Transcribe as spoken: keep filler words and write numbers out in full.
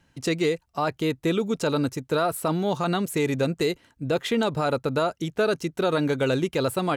ಈಚೆಗೆ ಆಕೆ ತೆಲುಗು ಚಲನಚಿತ್ರ ಸಮ್ಮೋಹನಂ ಸೇರಿದಂತೆ ದಕ್ಷಿಣ ಭಾರತದ ಇತರ ಚಿತ್ರರಂಗಗಳಲ್ಲಿ ಕೆಲಸ ಮಾಡಿದ್ದಾರೆ.